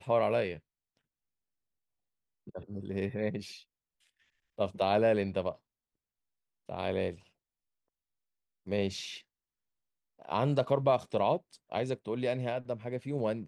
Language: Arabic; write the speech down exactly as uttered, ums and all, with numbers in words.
تحور عليا. نعمل ايه؟ ماشي. طب تعالى لي انت بقى. تعالى لي. ماشي. عندك اربع اختراعات، عايزك تقول لي انهي اقدم حاجه فيهم وأن-